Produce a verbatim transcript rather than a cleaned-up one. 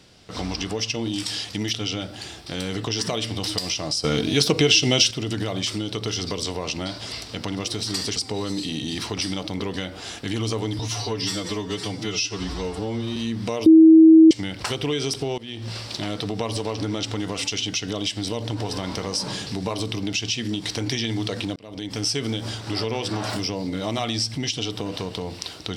Taką możliwością i, i myślę, że wykorzystaliśmy tą swoją szansę. Jest to pierwszy mecz, który wygraliśmy, to też jest bardzo ważne, ponieważ to jest, jesteśmy zespołem i, i wchodzimy na tą drogę. Wielu zawodników wchodzi na drogę tą pierwszoligową i bardzo gratuluję zespołowi. To był bardzo ważny mecz, ponieważ wcześniej przegraliśmy z Wartą Poznań, teraz był bardzo trudny przeciwnik. Ten tydzień był taki naprawdę intensywny, dużo rozmów, dużo analiz. Myślę, że to, to, to, to